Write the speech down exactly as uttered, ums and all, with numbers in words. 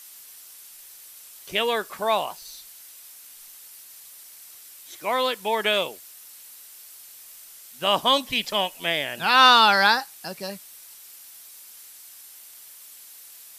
Killer Cross, Scarlet Bordeaux, the Honky Tonk Man. All right, okay.